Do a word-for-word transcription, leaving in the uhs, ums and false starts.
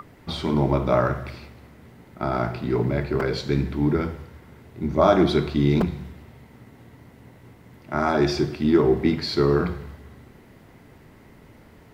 Sonoma Dark, aqui o macOS Ventura, tem vários aqui, hein? Ah, esse aqui, ó, o Big Sur.